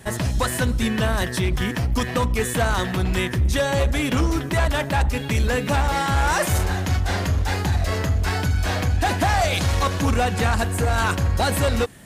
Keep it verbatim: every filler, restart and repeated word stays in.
बसंती नाचेगी कुत्तों के सामने, जय विरुद्या न टाकती घास। अपुरा जहाचा वाजलो